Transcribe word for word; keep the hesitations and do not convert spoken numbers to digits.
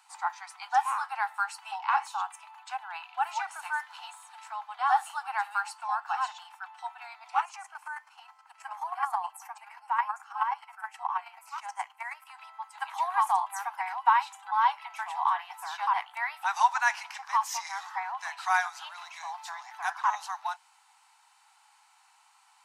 structures into Let's look at our first pole apps thoughts can we generate. What is your preferred pain control modality? Let's look at our first thoracotomy for pulmonary metastasis. What is your preferred pain control modality? The poll results from the combined live and virtual audience show that very few people do. The poll results from the combined live and virtual audience show that very few. I'm hoping I can convince you that cryo is really good. Epidurals are one.